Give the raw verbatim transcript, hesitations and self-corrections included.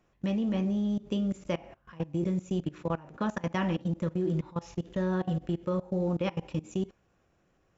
many many things that I didn't see before, because I done an interview in hospital, in people home, then I can see